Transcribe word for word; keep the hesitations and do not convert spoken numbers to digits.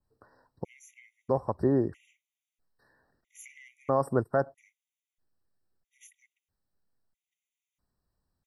موضوع خطير. أصل الفتح.